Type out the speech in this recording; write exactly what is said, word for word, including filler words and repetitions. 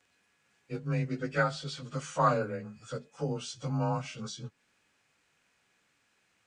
It may be the gases of the firing that caused the Martians in